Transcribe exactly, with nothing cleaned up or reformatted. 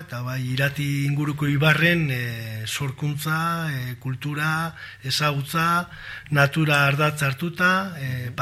eta bai Irati inguruko ibarren e, sorkuntza, e, kultura, ezagutza, natura ardatz hartuta, e,